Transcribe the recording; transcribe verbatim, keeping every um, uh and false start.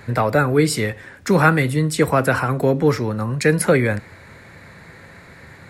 导弹威胁，驻韩美军计划在韩国部署能侦测员。